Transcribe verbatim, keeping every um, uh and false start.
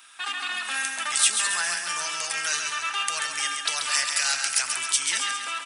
ជួបខ្មែរនាំមកនៅព័ត៌មានទាន់ហេតុការណ៍ពីកម្ពុជា